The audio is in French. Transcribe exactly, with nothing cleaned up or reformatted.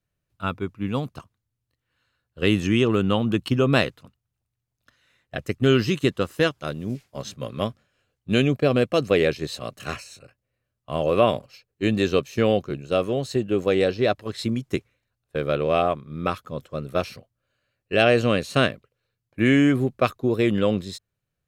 un peu plus longtemps. Réduire le nombre de kilomètres. La technologie qui est offerte à nous en ce moment ne nous permet pas de voyager sans trace. En revanche, une des options que nous avons, c'est de voyager à proximité, fait valoir Marc-Antoine Vachon. La raison est simple. Plus vous parcourez une longue distance,